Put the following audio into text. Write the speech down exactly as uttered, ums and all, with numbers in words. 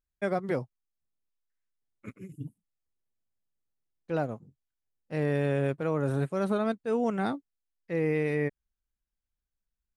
Me cambió, claro. Eh, pero bueno, si fuera solamente una, eh,